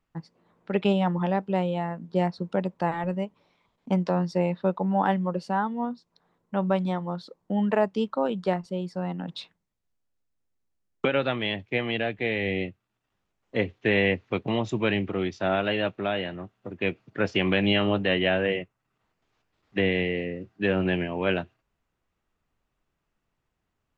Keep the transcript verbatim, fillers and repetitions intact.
porque llegamos a la playa ya súper tarde, entonces fue como almorzamos, nos bañamos un ratico y ya se hizo de noche. Pero también es que mira que este fue como súper improvisada la ida a playa, ¿no? Porque recién veníamos de allá de, de, de donde mi abuela.